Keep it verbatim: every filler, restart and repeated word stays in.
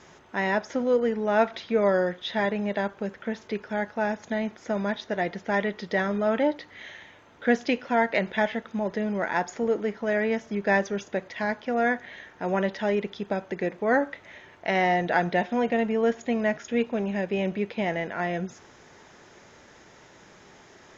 I absolutely loved your Chatting It Up with Christy Clark last night so much that I decided to download it. Christy Clark and Patrick Muldoon were absolutely hilarious. You guys were spectacular. I want to tell you to keep up the good work. And I'm definitely going to be listening next week when you have Ian Buchanan. I am